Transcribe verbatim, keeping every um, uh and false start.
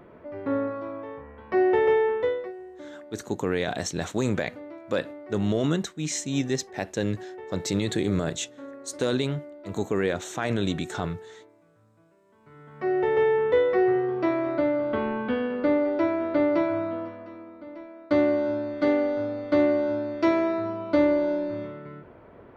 with Cucurella as left wing-back. But the moment we see this pattern continue to emerge, Sterling and Cucurella finally become